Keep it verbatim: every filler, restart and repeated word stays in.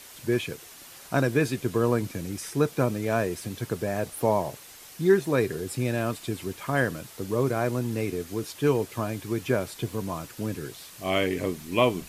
Bishop. On a visit to Burlington, he slipped on the ice and took a bad fall. Years later, as he announced his retirement, the Rhode Island native was still trying to adjust to Vermont winters. I have loved